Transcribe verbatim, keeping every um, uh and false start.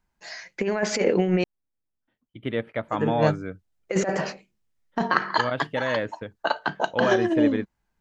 Tem uma, ce- um meme, Que queria ficar se não me engano. famosa. Exatamente. Eu acho que era essa. Ou era de celebridade.